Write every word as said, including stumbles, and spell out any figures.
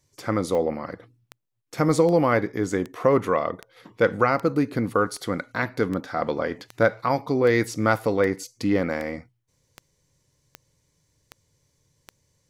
temozolomide. Temozolomide is a prodrug that rapidly converts to an active metabolite that alkylates, methylates D N A.